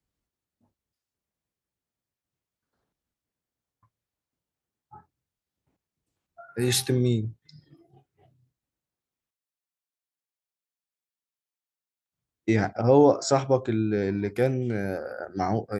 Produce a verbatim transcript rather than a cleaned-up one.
يشتم مين؟ يعني هو صاحبك اللي اللي كان آه، معه